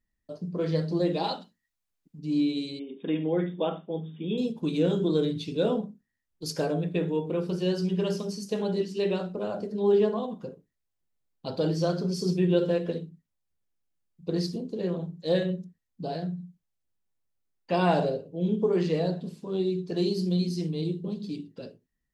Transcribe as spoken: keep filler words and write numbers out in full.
um projeto legado de framework quatro ponto cinco e Angular antigão. Os caras me pegou para fazer as migrações do sistema deles legado para tecnologia nova, cara. Atualizar todas essas bibliotecas aí. Por isso que eu entrei lá. É, dá. Cara, um projeto foi três meses e meio com a equipe, cara.